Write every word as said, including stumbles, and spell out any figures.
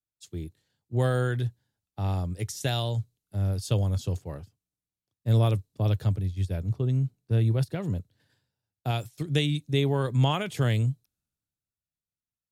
Suite, Word, um, Excel, uh, so on and so forth. And a lot of a lot of companies use that, including the U S government. Uh, th- they they were monitoring